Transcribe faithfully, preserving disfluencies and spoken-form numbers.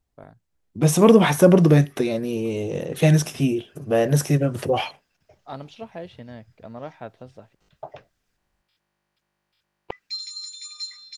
ف- بس برضه بحسها برضه بقت يعني فيها ناس كتير بقى، ناس كتير بقى بتروح. انا مش رايح اعيش هناك، انا رايح اتفسح فيه.